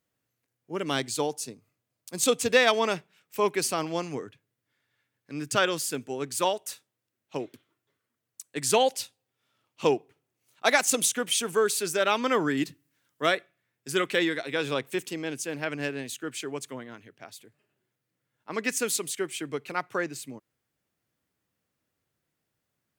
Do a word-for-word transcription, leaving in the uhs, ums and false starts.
What am I exalting? And so today I want to focus on one word. And the title is simple: exalt hope. Exalt hope. I got some scripture verses that I'm going to read, right? Is it okay? You guys are like fifteen minutes in, haven't had any scripture. What's going on here, Pastor? I'm going to get some, some scripture, but can I pray this morning?